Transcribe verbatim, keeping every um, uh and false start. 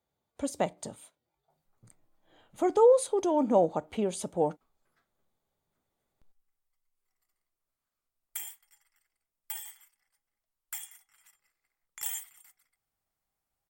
Perspective. For those who don't know what peer support